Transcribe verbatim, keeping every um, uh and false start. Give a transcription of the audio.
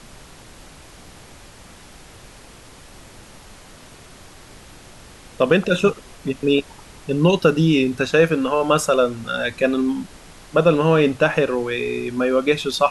طب انت شو يعني النقطة دي، انت شايف ان هو مثلا كان الم- بدل ما هو ينتحر وما يواجهش